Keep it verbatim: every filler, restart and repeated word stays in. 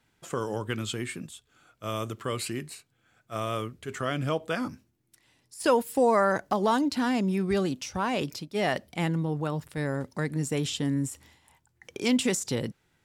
for organizations, uh, the proceeds, uh, to try and help them. So for a long time, you really tried to get animal welfare organizations interested.